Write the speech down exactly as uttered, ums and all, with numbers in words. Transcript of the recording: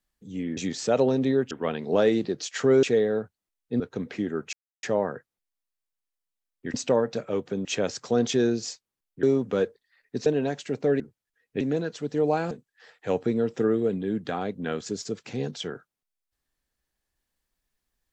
You, you settle into your running late, it's true, chair in the computer chart. You start to open chest clenches, but it's in an extra thirty minutes with your lab, helping her through a new diagnosis of cancer.